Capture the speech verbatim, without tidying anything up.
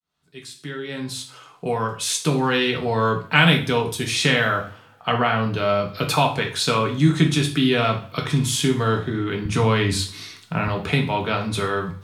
experience or story or anecdote to share around a, a topic. So you could just be a, a consumer who enjoys, I don't know, paintball guns or